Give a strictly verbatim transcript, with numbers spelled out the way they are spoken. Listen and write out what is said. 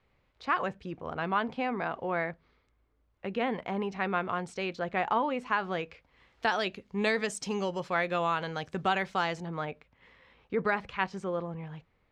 chat with people and I'm on camera, or again, anytime I'm on stage, like I always have like that like nervous tingle before I go on and like the butterflies, and I'm like, your breath catches a little and you're like,